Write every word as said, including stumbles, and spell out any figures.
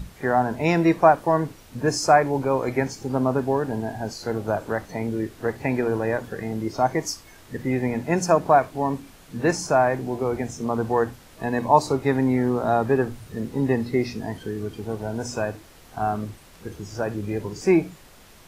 If you're on an A M D platform, this side will go against the motherboard, and it has sort of that rectangular, rectangular layout for A M D sockets. If you're using an Intel platform, this side will go against the motherboard, and they've also given you a bit of an indentation, actually, which is over on this side, um, which is the side you'll be able to see,